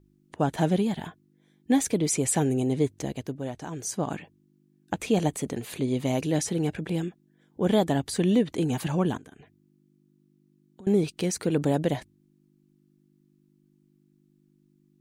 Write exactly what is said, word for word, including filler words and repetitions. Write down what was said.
på att haverera? När ska du se sanningen i vitögat och börja ta ansvar? Att hela tiden fly iväg löser inga problem och räddar absolut inga förhållanden. Och Nike skulle börja berätta